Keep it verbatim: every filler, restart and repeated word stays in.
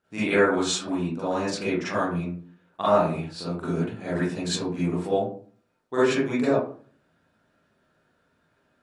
The air was sweet, the landscape charming, I so good, everything so beautiful. Where should we go?